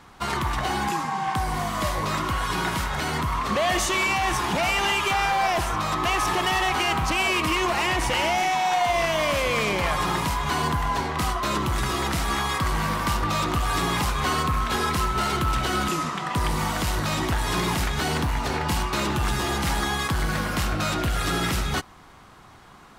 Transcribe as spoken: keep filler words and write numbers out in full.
There she is, Kaylee Garris, Miss Connecticut Teen U S A.